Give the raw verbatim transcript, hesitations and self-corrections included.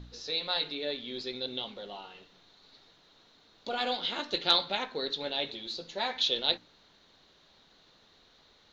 Same idea using the number line. But I don't have to count backwards when I do subtraction. I